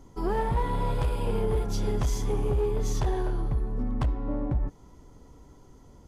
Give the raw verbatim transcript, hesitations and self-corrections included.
Way that you see yourself.